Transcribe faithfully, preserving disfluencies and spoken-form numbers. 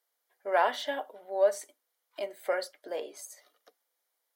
Russia was in first place.